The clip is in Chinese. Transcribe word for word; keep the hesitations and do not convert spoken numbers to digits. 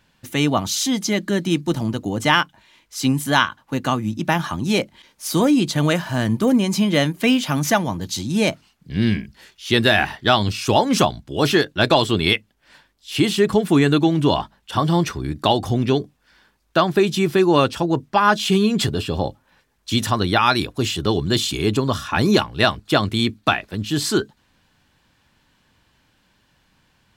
飞往世界各地不同的国家，薪资啊会高于一般行业，所以成为很多年轻人非常向往的职业。嗯，现在让爽爽博士来告诉你，其实空服员的工作常常处于高空中，当飞机飞过超过八千英尺的时候，机舱的压力会使得我们的血液中的含氧量降低百分之四。